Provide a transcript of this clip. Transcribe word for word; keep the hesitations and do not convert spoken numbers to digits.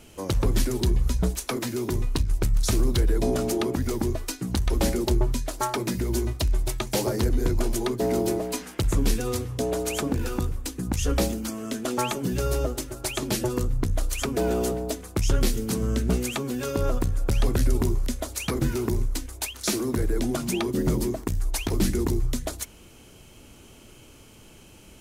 Obidogo, Obidogo, Soro Gedego, Obidogo, Obidogo, Obidogo, Orayeme Gomo, Obidogo. For me love, for me love, show me the money. For me love, for me love, for me love, show me the money. For me love, Obidogo, Obidogo, Soro Gedego, Obidogo, Obidogo.